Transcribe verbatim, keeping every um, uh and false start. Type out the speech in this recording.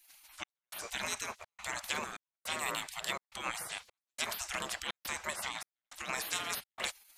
С интернетом оперативного ведения необходима полностью. Тем сотрудники полицейской миссии трудности